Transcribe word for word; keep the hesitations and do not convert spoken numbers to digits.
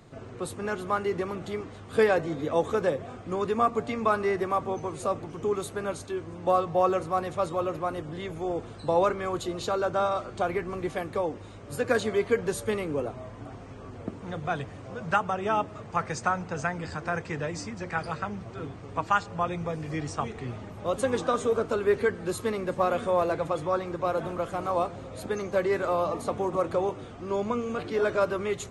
په سپینرز باندې د موږ ټیم ښه یادېږي او ښه دی. نو د ما په ټیم باندې د ما په ټولو سپینرز بالرز باندې فاست بالرز باندې بلیو و باور مې و چې انشاءالله دا ټارګېټ موږ ډیفینډ کوو ځکه چې وکټ د سپینینګ ولا. بله دا بریا پاکستان ته زنګ خطر کېدای شي ځکه هغه هم په فاست بالینګ باندې ډېر حساب کوي. څنګه چې تاسو وکتل وکټ د سپینینګ دپاره ښه وه لکه فاست بالینګ دپاره دومره ښه نه وه سپینینګ ته ډېر سپورټ ورکوو. نو موږ مخکې لکه د میچ